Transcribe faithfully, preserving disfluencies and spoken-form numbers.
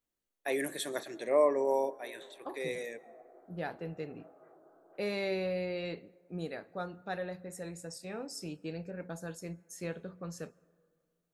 Hay unos que son gastroenterólogos, hay otros Ok, que... ya te entendí. Eh, mira, cuan- para la especialización, sí, tienen que repasar cien- ciertos conceptos